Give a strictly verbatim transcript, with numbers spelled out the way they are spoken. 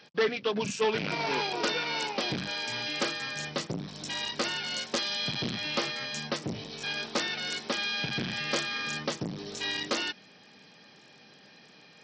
Benito Mussolini.